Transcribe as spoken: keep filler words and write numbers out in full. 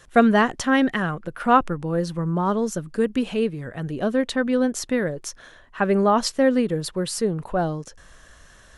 From that time out, the Cropper Boys were models of good behavior, and the other turbulent spirits, having lost their leaders, were soon quelled.